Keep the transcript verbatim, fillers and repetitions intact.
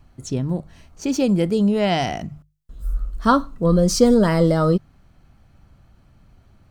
节目，谢谢你的订阅。好，我们先来聊一